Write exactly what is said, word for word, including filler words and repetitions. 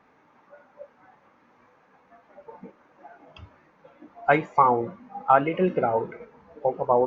I found a little crowd of about